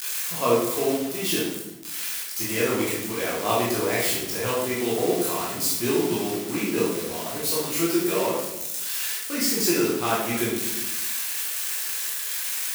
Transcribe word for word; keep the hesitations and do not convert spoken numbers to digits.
hope called vision. Together we can put our love into action to help people of all kinds build or rebuild their lives on the truth of God. Please consider the part you can